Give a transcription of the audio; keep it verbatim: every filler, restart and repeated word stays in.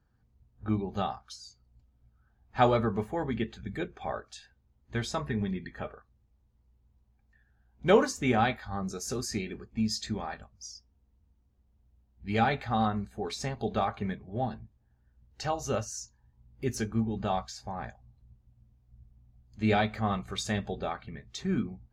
Google Docs. However, before we get to the good part, there's something we need to cover. Notice the icons associated with these two items. The icon for sample document one tells us it's a Google Docs file. The icon for sample document two